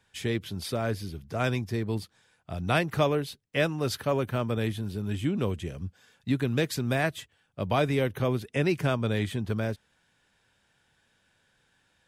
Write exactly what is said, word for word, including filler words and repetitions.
shapes and sizes of dining tables, uh, nine colors, endless color combinations. And as you know, Jim, you can mix and match uh, by the art colors, any combination to match.